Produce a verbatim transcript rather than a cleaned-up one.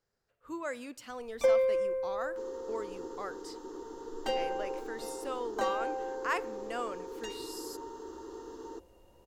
Who are you telling yourself that you are or you aren't? Okay, like for so long, I've known for